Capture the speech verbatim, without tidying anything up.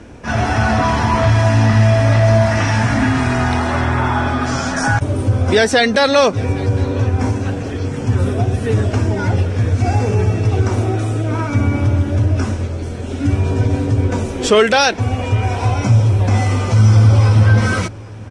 भैया सेंटर लो। शोल्डर